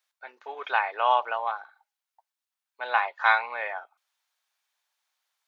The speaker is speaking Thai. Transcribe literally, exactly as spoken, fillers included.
มันพูดหลายรอบแล้วอะมันหลายครั้งเลยอะ